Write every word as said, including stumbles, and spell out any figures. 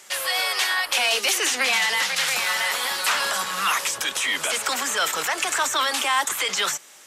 Hey, this is Rihanna. Un max de tubes. C'est ce qu'on vous offre vingt-quatre heures sur vingt-quatre, sept jours.